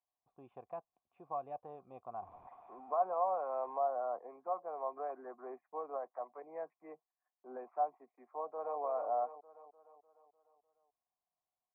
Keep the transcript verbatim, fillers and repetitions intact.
توی شرکت چی فعالیت میکنه؟ بله ما امضا کردم امروز لیبر اسپورت و کمپانی است که لیسانس فیفا داره و